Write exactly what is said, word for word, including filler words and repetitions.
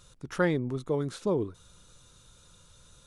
The train was going slowly.